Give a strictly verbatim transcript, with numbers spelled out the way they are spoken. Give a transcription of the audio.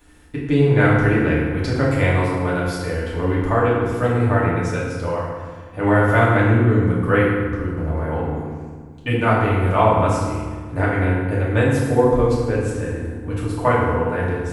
It being now pretty late, we took our candles and went upstairs, where we parted with friendly heartiness at his door, and where I found my new room a great improvement on my old one, it not being at all musty, and having an, an immense four-post bedstead, which was quite rural, and is.